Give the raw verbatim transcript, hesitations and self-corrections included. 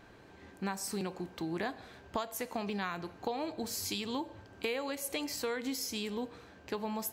na suinocultura. Pode ser combinado com o silo e o extensor de silo, que eu vou mostrar